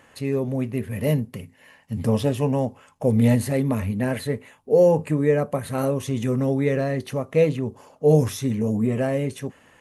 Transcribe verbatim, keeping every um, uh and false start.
sido muy diferente. Entonces uno comienza a imaginarse, oh, ¿qué hubiera pasado si yo no hubiera hecho aquello? O si lo hubiera hecho.